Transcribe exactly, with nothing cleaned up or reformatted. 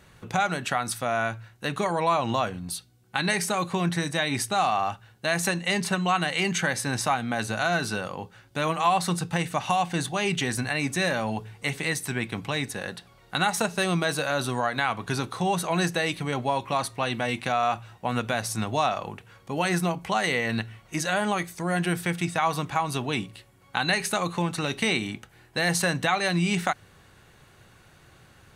A permanent transfer, they've got to rely on loans. And next up, according to the Daily Star, they're saying Inter Milan are interested in signing Mesut Ozil, but they want Arsenal to pay for half his wages in any deal if it is to be completed. And that's the thing with Mesut Ozil right now, because of course on his day he can be a world-class playmaker, one of the best in the world, but when he's not playing, he's earning like three hundred fifty thousand pounds a week. And next up, according to L'Equipe, they're saying Dalian Yifak